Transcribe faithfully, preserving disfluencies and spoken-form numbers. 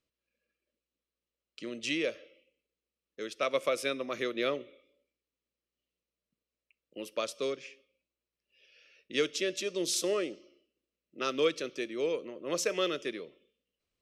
que um dia eu estava fazendo uma reunião com os pastores e eu tinha tido um sonho na noite anterior, numa semana anterior.